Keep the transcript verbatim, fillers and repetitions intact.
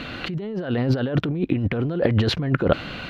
कितेंय जालें जाल्यार तुमी इंटरनल एडजस्टमेंट करा.